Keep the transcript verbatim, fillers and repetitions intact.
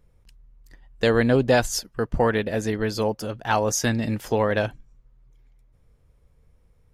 There were no deaths reported as a result of Allison in Florida.